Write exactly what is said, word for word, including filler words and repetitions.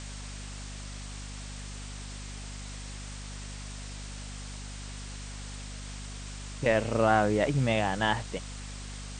Qué rabia. Y me ganaste.